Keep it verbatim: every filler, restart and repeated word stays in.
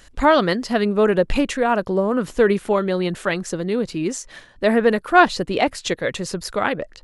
Parliament having voted a patriotic loan of thirty-four million francs of annuities, there had been a crush at the Exchequer to subscribe it.